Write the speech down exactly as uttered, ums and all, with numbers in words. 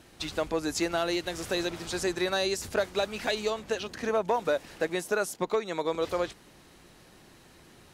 gdzieś tam pozycję, no ale jednak zostaje zabity przez Adriana, jest frag dla Micha i on też odkrywa bombę. Tak więc teraz spokojnie mogą rotować